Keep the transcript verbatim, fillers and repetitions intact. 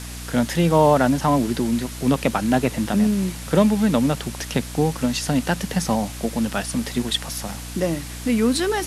그런 트리거라는 상황을 우리도 운 없게 만나게 된다면 음. 그런 부분이 너무나 독특했고 그런 시선이 따뜻해서 꼭 오늘 말씀을 드리고 싶었어요. 네. 근데 요즘에